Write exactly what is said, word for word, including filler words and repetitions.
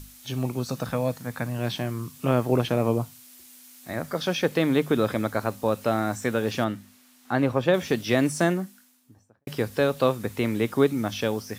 יש מול קבוצות אחרות, וכנראה שהם לא יעברו לשלב הבא. אני דווקא חושב שטים ליקוויד הולכים לקחת פה את הסיד הראשון. אני חושב שג'נסן משחק יותר טוב בטים ליקוויד מאשר הוא שיחק